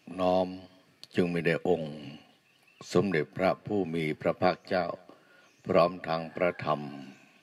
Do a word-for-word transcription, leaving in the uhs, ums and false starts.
น้อมจึงมีแด่องค์สมเด็จพระผู้มีพระภาคเจ้าพร้อมทางพระธรรม